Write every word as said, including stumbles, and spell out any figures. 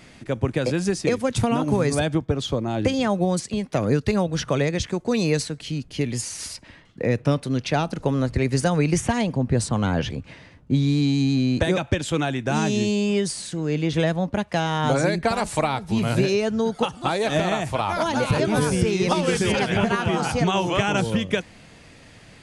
Porque às vezes esse eu vou te falar não uma coisa. Leve o personagem. Tem alguns, então, eu tenho alguns colegas que eu conheço que, que eles, é, tanto no teatro como na televisão, eles saem com o personagem. E pega eu, a personalidade. Isso, eles levam pra casa. Mas é cara fraco, né? No... Aí é cara é. fraco. Olha, eu não sei, se é fraco, se é mal, o cara fica